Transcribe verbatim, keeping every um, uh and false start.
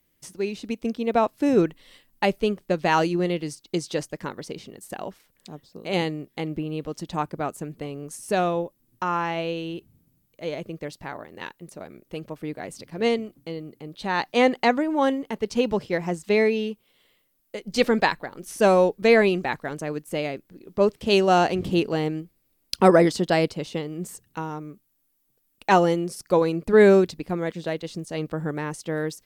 this is the way you should be thinking about food. I think the value in it is is just the conversation itself. Absolutely. And and being able to talk about some things. So I I think there's power in that. And so I'm thankful for you guys to come in and, and chat. And everyone at the table here has very different backgrounds. So varying backgrounds, I would say. I, both Kayla and Caitlin are registered dietitians. Um, Ellen's going through to become a registered dietitian, studying for her master's.